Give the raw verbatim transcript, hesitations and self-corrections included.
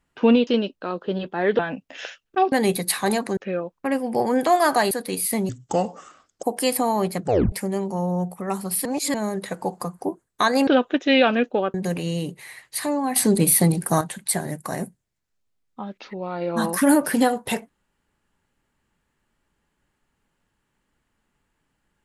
돈이 드니까 괜히 말도 안 그러면 이제 자녀분 돼요. 그리고 뭐 운동화가 있을 수도 있으니까 거기서 이제 마음에 드는 거 골라서 쓰시면 될 것 같고 아니면 또 나쁘지 않을 것 같아요. 분들이 사용할 수도 있으니까 좋지 않을까요? 아, 아, 좋아요. 그럼 그냥 백